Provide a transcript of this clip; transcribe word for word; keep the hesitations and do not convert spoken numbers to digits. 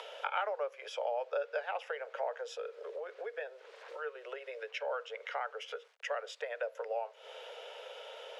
I don't know if you saw, the, the House Freedom Caucus, uh, we, we've been really leading the charge in Congress to try to stand up for law